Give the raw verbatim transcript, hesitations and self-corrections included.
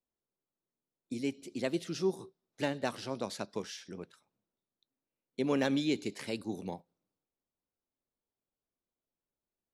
il, est, il avait toujours plein d'argent dans sa poche, l'autre. Et mon ami était très gourmand.